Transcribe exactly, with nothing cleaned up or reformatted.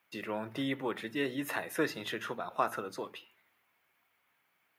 其中第一部直接以彩色形式出版画册的作品。